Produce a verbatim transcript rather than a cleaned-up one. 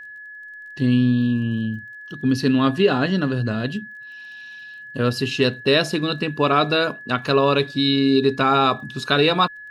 Tem. Eu comecei numa viagem, na verdade. Eu assisti até a segunda temporada, aquela hora que ele tá. Que os caras iam matar.